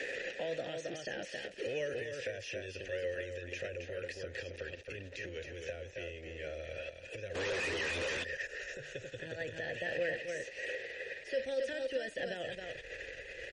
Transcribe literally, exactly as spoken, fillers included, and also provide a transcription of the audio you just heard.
all the awesome stuff. Or if fashion is a priority, then try to work some comfort into it without being, uh, without raising your hand. I like that. That works. So Paul, talk to us about